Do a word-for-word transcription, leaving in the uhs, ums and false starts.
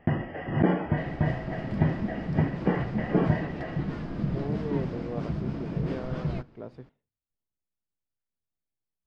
No, tengo a las cinco y media clase.